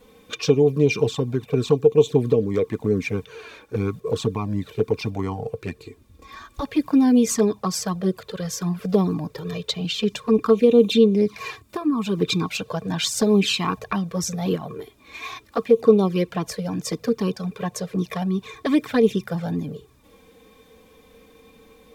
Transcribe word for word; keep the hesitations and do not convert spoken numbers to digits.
czy również osoby, które są po prostu w domu i opiekują się osobami, które potrzebują opieki? Opiekunami są osoby, które są w domu, to najczęściej członkowie rodziny, to może być na przykład nasz sąsiad albo znajomy. Opiekunowie pracujący tutaj są pracownikami wykwalifikowanymi.